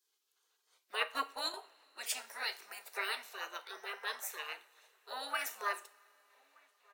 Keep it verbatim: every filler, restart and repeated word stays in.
My papa, which in Greek means grandfather on my mum's side, always loved